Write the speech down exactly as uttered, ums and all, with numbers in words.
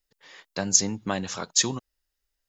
dann sind meine Fraktion